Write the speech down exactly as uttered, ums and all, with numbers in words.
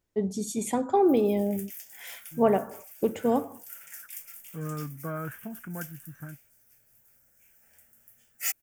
d'ici cinq ans, mais euh, voilà. Et toi? Euh, bah, je pense que moi, d'ici cinq